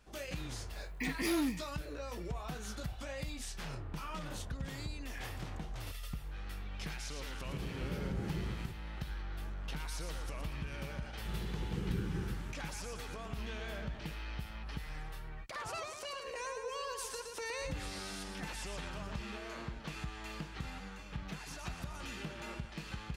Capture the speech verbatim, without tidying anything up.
Thunder was the face on the screen. Castle Thunder, Castle Thunder, Castle Thunder, Castle Thunder was the face. Castle Thunder.